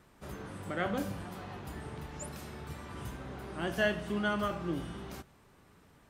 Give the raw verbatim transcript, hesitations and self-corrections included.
બરાબર? હા સાહેબ, શું નામ આપનું?